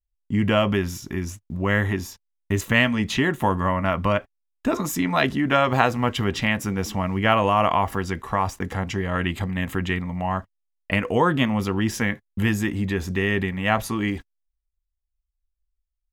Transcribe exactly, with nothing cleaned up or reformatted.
U W is is where his his family cheered for growing up, but it doesn't seem like U W has much of a chance in this one. We got a lot of offers across the country already coming in for Jayden Limar, and Oregon was a recent visit he just did, and he absolutely